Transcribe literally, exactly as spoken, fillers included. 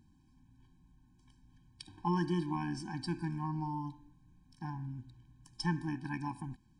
all I did was I took a normal um, template that I got from